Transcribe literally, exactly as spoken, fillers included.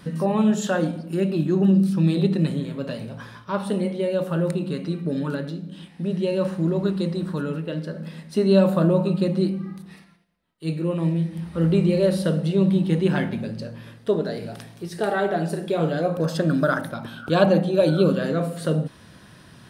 कौन सा एक युग्म सुमेलित नहीं है बताइएगा। ऑप्शन ए दिया गया फलों की खेती पोमोलॉजी, बी दिया गया फूलों की खेती फ्लोरिकल्चर, सी दिया गया फलों की खेती एग्रोनॉमी और डी दिया गया सब्जियों की खेती हार्टिकल्चर। तो बताइएगा इसका राइट आंसर क्या हो जाएगा क्वेश्चन नंबर आठ का। याद रखिएगा ये हो जाएगा सब